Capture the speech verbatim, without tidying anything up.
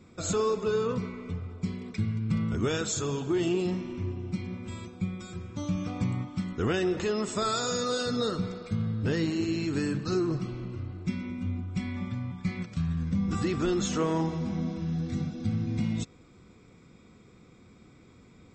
So blue, the grass so green, the rank and file and the navy blue, the deep and strong.